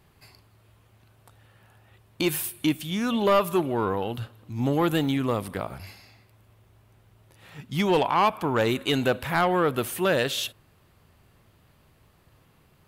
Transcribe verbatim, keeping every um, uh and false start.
If, if you love the world more than you love God, you will operate in the power of the flesh